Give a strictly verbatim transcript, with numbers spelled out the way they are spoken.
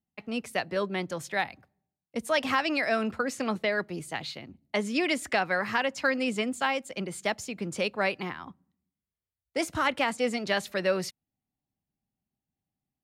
techniques that build mental strength. It's like having your own personal therapy session as you discover how to turn these insights into steps you can take right now. This podcast isn't just for those